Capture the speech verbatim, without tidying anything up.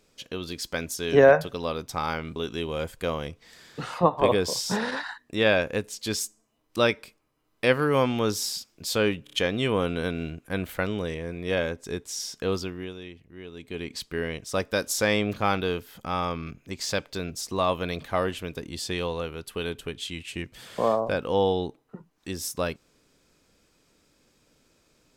It was expensive. Yeah. It took a lot of time. Completely worth going. Because, yeah, it's just like everyone was so genuine and, and friendly. And yeah, it's, it's, it was a really, really good experience. Like that same kind of um, acceptance, love and encouragement that you see all over Twitter, Twitch, YouTube. Wow. That all is like